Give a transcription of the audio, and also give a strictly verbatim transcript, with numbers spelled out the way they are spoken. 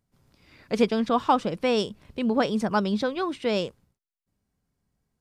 而且征收耗水费并不会影响到民生用水。